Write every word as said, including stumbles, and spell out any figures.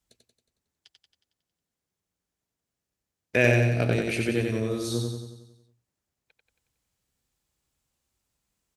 É, aranha-bicho venenoso.